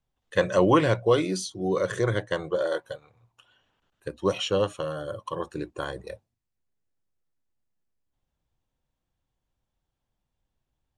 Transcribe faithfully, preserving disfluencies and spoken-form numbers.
كان اولها كويس واخرها كان بقى كان كانت وحشه، فقررت الابتعاد يعني.